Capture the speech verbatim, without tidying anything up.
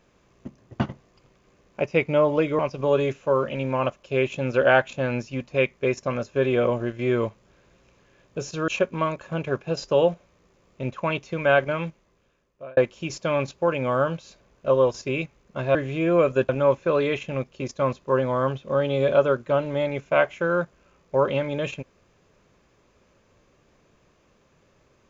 I take no legal responsibility for any modifications or actions you take based on this video review. This is a Chipmunk Hunter pistol in twenty-two Magnum by Keystone Sporting Arms, L L C. I have a review of the no affiliation with Keystone Sporting Arms or any other gun manufacturer or ammunition.